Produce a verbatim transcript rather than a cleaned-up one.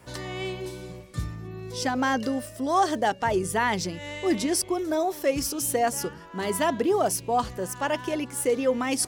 Chamado Flor da Paisagem, o disco não fez sucesso, mas abriu as portas para aquele que seria o mais